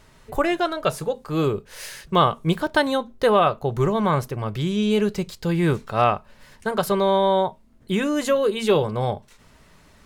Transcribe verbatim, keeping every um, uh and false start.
これがなんかすごく、まあ見方によってはこうブロマンスってまあ ビーエル 的というか、なんかその友情以上の